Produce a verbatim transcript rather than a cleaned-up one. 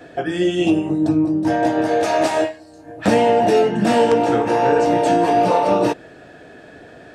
Hand in hand, come as we to a party.